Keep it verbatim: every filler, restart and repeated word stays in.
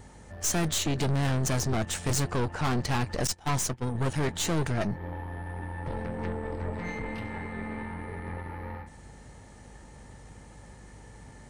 said she demands as much physical contact as possible with her children.